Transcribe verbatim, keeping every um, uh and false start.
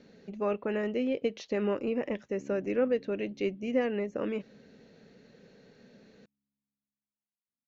امیدوارکننده اجتماعی و اقتصادی را به طور جدی در نظام